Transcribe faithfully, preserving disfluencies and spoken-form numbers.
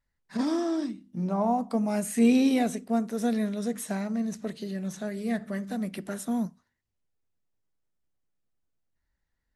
Ay, no, ¿cómo así? ¿Hace cuánto salieron los exámenes? Porque yo no sabía. Cuéntame, ¿qué pasó?